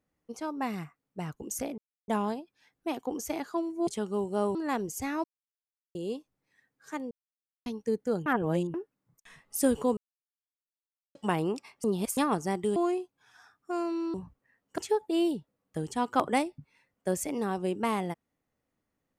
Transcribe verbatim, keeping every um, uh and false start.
cho bà, bà cũng sẽ đói, mẹ cũng sẽ không vui cho Gâu Gâu. Làm sao thế? Khăn Anh tư tưởng hẳn rồi. Rồi cô bánh nhét nhỏ ra đưa. Ôi, um, cậu trước đi, tớ cho cậu đấy. Tớ sẽ nói với bà là